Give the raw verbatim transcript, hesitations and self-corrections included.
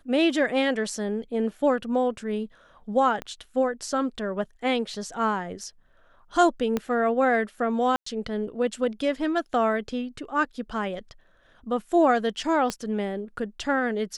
Major Anderson in Fort Moultrie watched Fort Sumter with anxious eyes, hoping for a word from Washington which would give him authority to occupy it before the Charleston men could turn its